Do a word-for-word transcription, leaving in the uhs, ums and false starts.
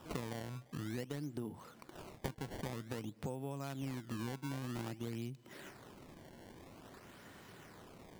to len jeden duch. Pokiaľ boli povolaní k jednej nádeji,